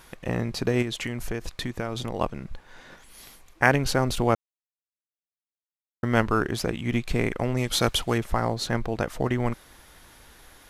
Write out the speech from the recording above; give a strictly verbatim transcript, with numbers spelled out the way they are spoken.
and today is June fifth, two thousand eleven. Adding sounds to WebKit, remember, is that U D K only accepts WAV files sampled at forty-one